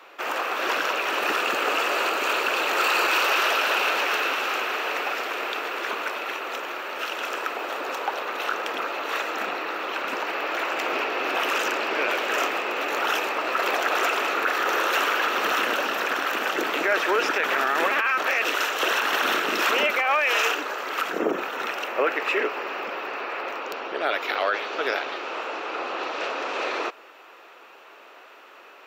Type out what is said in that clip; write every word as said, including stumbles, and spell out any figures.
We're sticking around. What happened? Where you going? Oh, look at you. You're not a coward. Look at that.